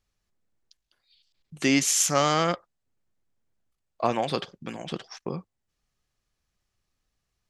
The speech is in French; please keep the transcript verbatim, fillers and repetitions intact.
Dessin. Ah non, ça trouve. Non, ça trouve pas.